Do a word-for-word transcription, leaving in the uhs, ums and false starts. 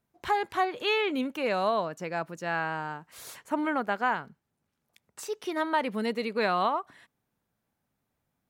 팔팔일 님께요. 제가 보자. 선물로다가 치킨 한 마리 보내드리고요.